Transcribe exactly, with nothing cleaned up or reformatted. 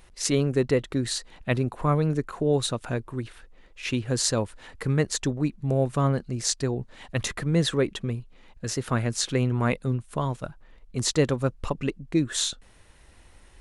Seeing the dead goose, and inquiring the cause of her grief, she herself commenced to weep more violently still, and to commiserate me, as if I had slain my own father, instead of a public goose.